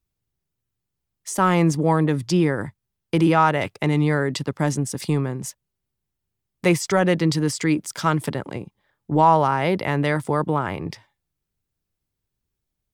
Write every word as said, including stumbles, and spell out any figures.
Signs warned of deer, idiotic and inured to the presence of humans. They strutted into the streets confidently, wall-eyed and therefore blind.